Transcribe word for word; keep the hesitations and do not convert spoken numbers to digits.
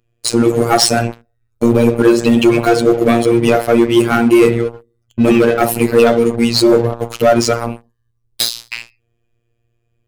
Suluhu Hassan uba president omukazi w'okubanza omu byafaayo by'ihanga eryo no muri Afrika ya Burugwiza okutwariza hamwe